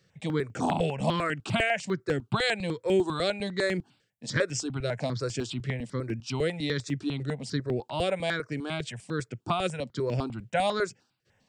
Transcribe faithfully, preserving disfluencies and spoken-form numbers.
You can win cold, hard cash with their brand new over-under game. Just head to sleeper.com slash SGPN on your phone to join the S G P N group, and Sleeper will automatically match your first deposit up to one hundred dollars.